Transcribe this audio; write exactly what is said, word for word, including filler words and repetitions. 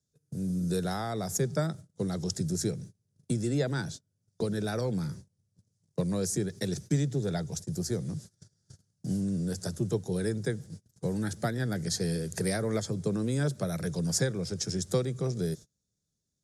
de la A a la Z con la Constitución. Y diría más, con el aroma, por no decir el espíritu de la Constitución, ¿no? Un estatuto coherente con una España en la que se crearon las autonomías para reconocer los hechos históricos de